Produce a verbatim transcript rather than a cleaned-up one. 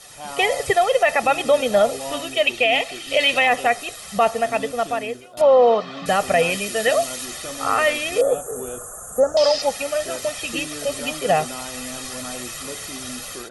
Porque senão ele vai acabar me dominando. Tudo que ele quer, ele vai achar que bater na cabeça na parede ou dar pra ele, entendeu? Aí demorou um pouquinho, mas eu consegui, consegui tirar.